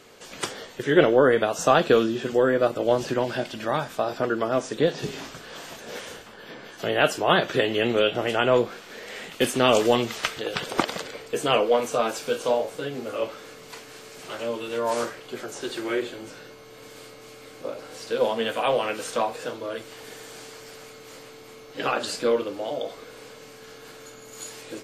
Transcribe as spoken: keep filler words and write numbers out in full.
If you're going to worry about psychos, you should worry about the ones who don't have to drive five hundred miles to get to you. I mean, that's my opinion, but I mean, I know it's not a one, it's not a one-size-fits-all thing, though. I know that there are different situations, but still, I mean, if I wanted to stalk somebody, you know, I'd just go to the mall.